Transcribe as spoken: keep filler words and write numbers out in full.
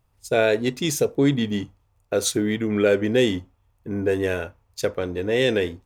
sa ƴetti sappo e ɗiɗi a sowi ɗum laabi nayi danya capanɗe nayi e nayi.